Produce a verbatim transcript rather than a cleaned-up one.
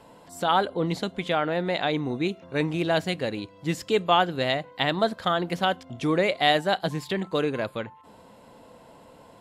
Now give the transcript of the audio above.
साल उन्नीस सौ पचानवे में आई मूवी रंगीला से करी, जिसके बाद वह अहमद खान के साथ जुड़े एज अ असिस्टेंट कोरियोग्राफर।